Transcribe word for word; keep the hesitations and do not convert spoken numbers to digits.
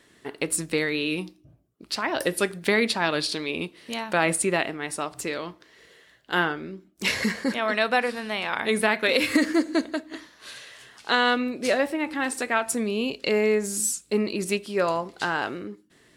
It's very child. It's like very childish to me. Yeah. But I see that in myself too. Um, yeah, we're no better than they are. Exactly. um, the other thing that kind of stuck out to me is in Ezekiel, um,